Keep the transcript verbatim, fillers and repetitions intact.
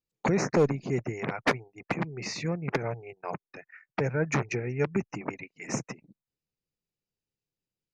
Questo richiedeva quindi più missioni per ogni notte per raggiungere gli obiettivi richiesti.